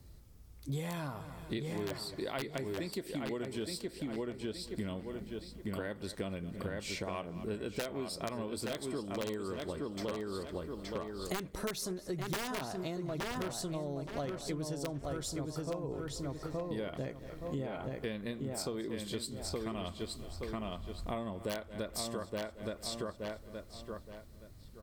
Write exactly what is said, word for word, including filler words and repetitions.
Yeah, it yeah. was. I, I was, think if he would have just, if he would have just, you know, just you know, grabbed his gun and grabbed shot him, that, that was, I don't know, it was an extra layer of like, layer of like trust and person, yeah, and like personal, like it was his own personal, it was his own personal code. Yeah, that, yeah, that, and and yeah. so it was just kind of, just kind of, I don't know, that that struck that that struck that that struck that that struck.